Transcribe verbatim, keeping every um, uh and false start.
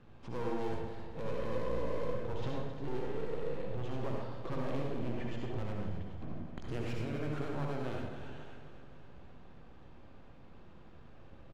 hvor, øh, procent, øh, personer kommer ind i det tyske parlament. Det er selvfølgelig bekymrende,